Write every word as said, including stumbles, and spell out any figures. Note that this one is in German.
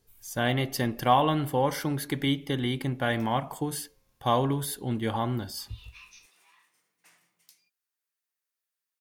Seine zentralen Forschungsgebiete liegen bei Markus, Paulus und Johannes.